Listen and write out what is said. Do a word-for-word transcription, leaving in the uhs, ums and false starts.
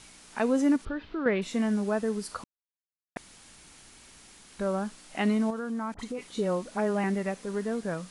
I was in a perspiration and the weather was cold, and in order not to get chilled, I landed at the Ridotto.